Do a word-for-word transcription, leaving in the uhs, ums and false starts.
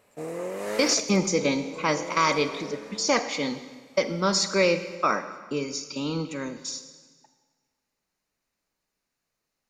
This incident has added to the perception that Musgrave Park is dangerous.